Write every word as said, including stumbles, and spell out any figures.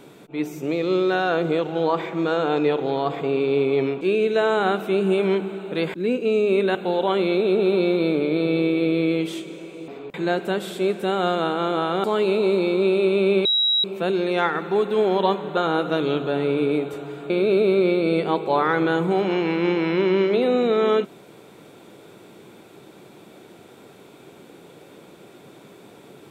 بسم الله الرحمن الرحيم إيلافهم رحلة قريش رحلة الشتاء صيف فليعبدوا رب هذا البيت أطعمهم من